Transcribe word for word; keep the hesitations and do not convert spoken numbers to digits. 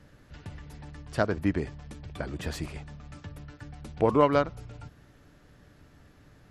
Chávez vive, la lucha sigue. Por no hablar